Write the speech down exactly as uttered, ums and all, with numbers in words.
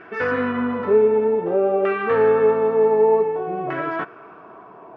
Sing to the Lord.